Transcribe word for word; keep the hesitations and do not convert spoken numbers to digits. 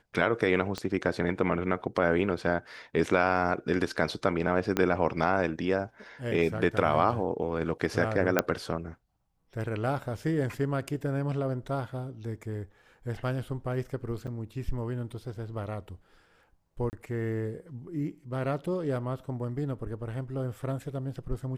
Claro que hay una justificación en tomarse una copa de vino, o sea, es la, el descanso también a veces de la jornada, del día eh, de Exactamente, trabajo o de lo que sea que haga claro. la persona. Te relajas, sí. Encima aquí tenemos la ventaja de que España es un país que produce muchísimo vino, entonces es barato. Porque, y barato y además con buen vino, porque por ejemplo en Francia también se produce